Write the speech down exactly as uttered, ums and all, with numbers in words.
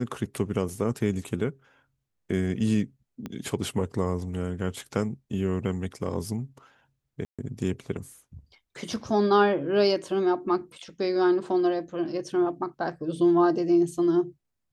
Kripto biraz daha tehlikeli. Ee, iyi çalışmak lazım yani gerçekten iyi öğrenmek lazım e, diyebilirim. Küçük fonlara yatırım yapmak, küçük ve güvenli fonlara yap- yatırım yapmak belki uzun vadede insanı